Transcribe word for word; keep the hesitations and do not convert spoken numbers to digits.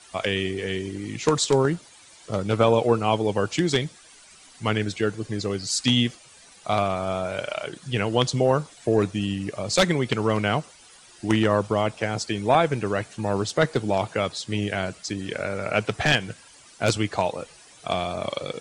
a, a short story, a novella or novel of our choosing. My name is Jared. With me as always is Steve. Uh, you know, once more for the uh, second week in a row now, we are broadcasting live and direct from our respective lockups. Me at the uh, at the pen, as we call it. Uh,